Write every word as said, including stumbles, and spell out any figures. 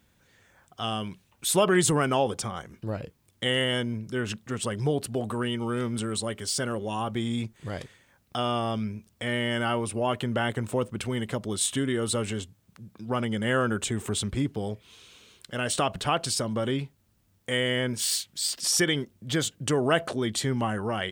Um, celebrities are in all the time. Right. And there's there's like multiple green rooms. There's like a center lobby. Right. Um, and I was walking back and forth between a couple of studios. I was just running an errand or two for some people. And I stopped to talk to somebody, and s- sitting just directly to my right